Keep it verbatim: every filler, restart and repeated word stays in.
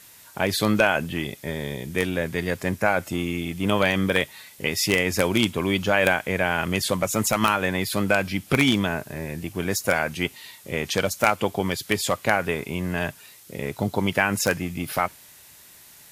ai sondaggi eh, del, degli attentati di novembre eh, si è esaurito. Lui già era, era messo abbastanza male nei sondaggi prima eh, di quelle stragi, eh, c'era stato, come spesso accade in eh, concomitanza di, di fatti